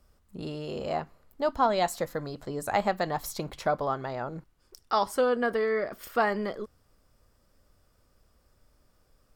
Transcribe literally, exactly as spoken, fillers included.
Yeah. No polyester for me, please. I have enough stink trouble on my own. Also, another fun